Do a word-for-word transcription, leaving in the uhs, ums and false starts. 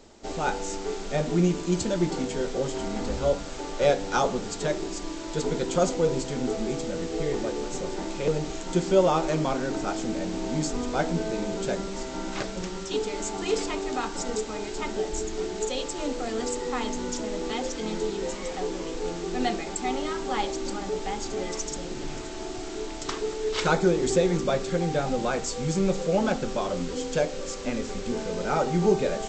class. And we need each and every teacher or student to help out with this checklist. Just pick a trustworthy student from each and every period, like myself and Kaylin, to fill out and monitor classroom energy usage by completing the checklist. Teachers, please check your boxes for your checklist. Stay tuned for a list of prizes for the best energy users of the week. Remember, turning off lights is one of the best ways to save energy. Calculate your savings by turning down the lights using the form at the bottom of this checklist, and if you do fill it out, you will get extra